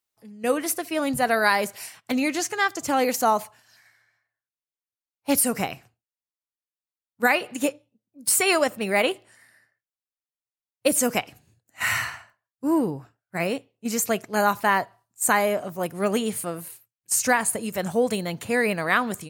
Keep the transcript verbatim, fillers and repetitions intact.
Notice the feelings that arise, and you're just going to have to tell yourself, it's okay. Right? Get, say it with me. Ready? It's okay. Ooh, right? You just like let off that sigh of like relief of stress that you've been holding and carrying around with you